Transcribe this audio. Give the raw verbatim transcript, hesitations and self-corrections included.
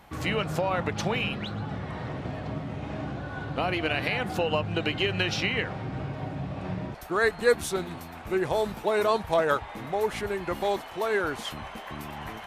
Few and far between. Not even a handful of them to begin this year. Greg Gibson, the home plate umpire, motioning to both players.